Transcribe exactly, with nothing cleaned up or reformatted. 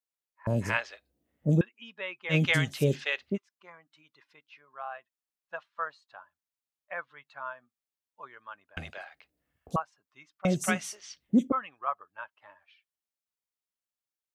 has, has it. it. With eBay Guaranteed Fit, it's guaranteed to fit your ride the first time, every time, or your money back. Money back. Plus, at these prices, you're burning rubber, not cash.